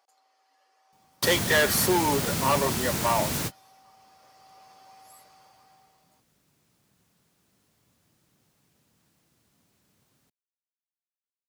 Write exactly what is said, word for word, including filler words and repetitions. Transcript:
Take that food out of your mouth.